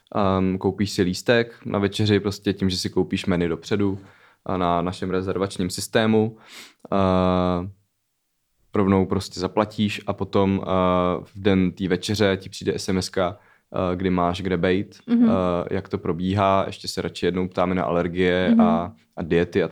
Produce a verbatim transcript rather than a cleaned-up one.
Um, koupíš si lístek na večeři prostě tím, že si koupíš menu dopředu a na našem rezervačním systému. Uh, rovnou prostě zaplatíš a potom uh, v den té večeře ti přijde es em eska, uh, kdy máš kde bejt, mm-hmm. uh, jak to probíhá. Ještě se radši jednou ptáme na alergie mm-hmm. a, a diety a